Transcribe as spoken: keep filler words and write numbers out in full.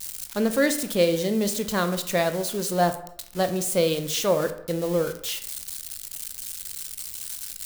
On the first occasion, Mister Thomas Traddles was left, let me say in short, in the lurch.